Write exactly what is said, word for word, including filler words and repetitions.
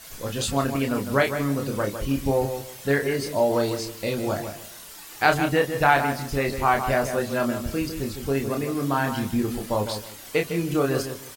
or just want to be in the right room with the right people, there is always a way. As we did dive into today's podcast, ladies and gentlemen, please, please, please, let me remind you, beautiful folks, if you enjoy this,